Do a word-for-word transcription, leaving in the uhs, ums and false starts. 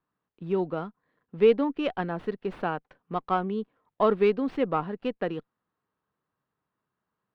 یوگا ویدوں کے عناصر کے ساتھ مقامی اور ویدوں سے باہر کے طریق